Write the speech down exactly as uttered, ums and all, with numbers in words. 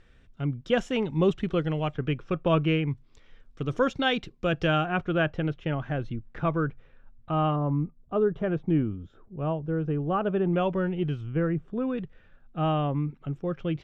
I'm guessing most people are going to watch a big football game for the first night, but uh, after that, Tennis Channel has you covered. Um, other tennis news. Well, there is a lot of it in Melbourne. It is very fluid. Um, unfortunately,